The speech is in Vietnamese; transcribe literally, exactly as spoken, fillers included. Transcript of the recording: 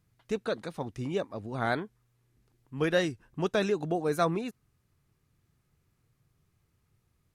tiếp cận các phòng thí nghiệm ở Vũ Hán. Mới đây, một tài liệu của Bộ Ngoại giao Mỹ